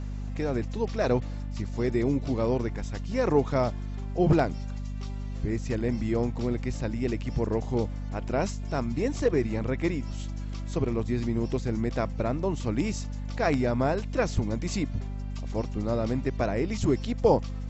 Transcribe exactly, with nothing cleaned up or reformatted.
queda del todo claro si fue de un jugador de casaquilla roja o blanca. Pese al envión con el que salía el equipo rojo, atrás también se verían requeridos. Sobre los diez minutos el meta Brandon Solís caía mal tras un anticipo. Afortunadamente para él y su equipo,